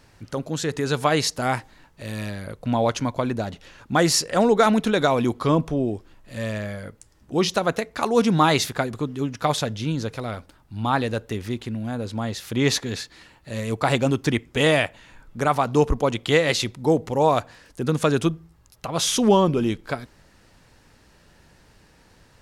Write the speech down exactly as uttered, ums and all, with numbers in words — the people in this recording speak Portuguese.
Então, com certeza, vai estar é, com uma ótima qualidade. Mas é um lugar muito legal ali, o campo... É... Hoje estava até calor demais, ficar, porque eu de calça jeans, aquela malha da T V que não é das mais frescas, é, eu carregando tripé, gravador para o podcast, GoPro, tentando fazer tudo, estava suando ali.